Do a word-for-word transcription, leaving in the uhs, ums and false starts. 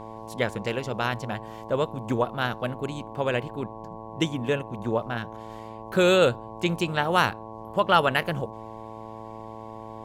อยากสนใจเรื่องชาวบ้านใช่ไหมแต่ว่ากูยั่วมากวันนั้นกูได้พอเวลาที่กูได้ยินเรื่องแล้วกูยั่วมากคือจริงๆแล้วว่าพวกเราวันนัดกันหก